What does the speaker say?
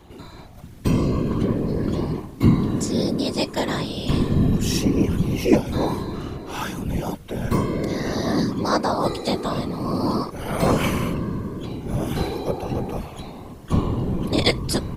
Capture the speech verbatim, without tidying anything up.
じゅうにじくらい。深夜にじやな。はよ寝やって。まだ起きてたいの？ああ、分かった分かった。え、ちょ、